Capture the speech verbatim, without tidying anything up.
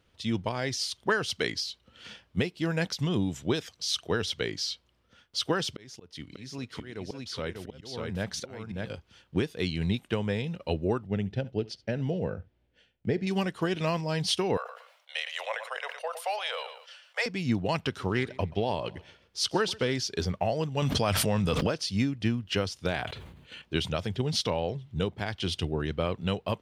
to you by Squarespace. Make your next move with Squarespace. Squarespace lets you easily create a website for your next idea with a unique domain, award-winning templates, and more. Maybe you want to create an online store. Maybe you want to create a portfolio. Maybe you want to create a blog. Squarespace is an all-in-one platform that lets you do just that. There's nothing to install, no patches to worry about, no updates